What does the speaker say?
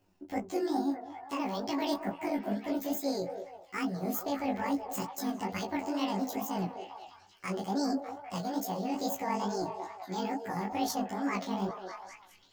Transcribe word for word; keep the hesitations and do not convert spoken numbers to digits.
పొద్దున్నే తన వెంటబడే కుక్కలు గుంపును చూసి ఆ న్యూస్ పేపర్ బాయ్ చచ్చేంత భయపడుతున్నాడని చూశాను. అందుకని తగిన చర్యలు తీసుకోవాలని నేను కార్పొరేషన్తో మాట్లాడాను.